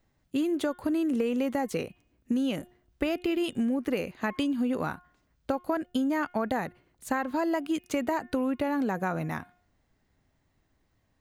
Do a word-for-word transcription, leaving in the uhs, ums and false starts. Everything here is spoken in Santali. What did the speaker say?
ᱤᱧ ᱡᱚᱠᱷᱚᱱᱤᱧ ᱞᱟᱹᱭ ᱞᱮᱫᱟ ᱡᱮ ᱱᱤᱭᱟᱹ ᱯᱮ ᱴᱤᱲᱤᱡ ᱢᱩᱫᱽᱨᱮ ᱦᱟᱹᱴᱤᱧ ᱦᱩᱭᱩᱜᱼᱟ, ᱛᱚᱠᱷᱚᱱ ᱤᱧᱟᱹᱜ ᱚᱰᱟᱨ ᱥᱟᱨᱵᱷᱟᱨ ᱞᱟᱹᱜᱤᱫ ᱪᱮᱫᱟᱜ ᱛᱩᱨᱩᱭ ᱴᱟᱲᱟᱝ ᱞᱟᱜᱟᱣ ᱮᱱᱟ ?